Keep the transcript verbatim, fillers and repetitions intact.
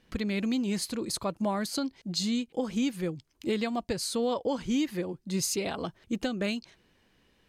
primeiro-ministro Scott Morrison de horrível. Ele é uma pessoa horrível, disse ela. E também